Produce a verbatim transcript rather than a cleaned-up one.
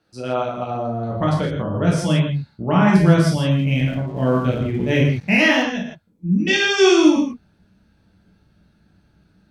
Uh, uh, Prospect Pro Wrestling, Rise Wrestling, and R W A. And new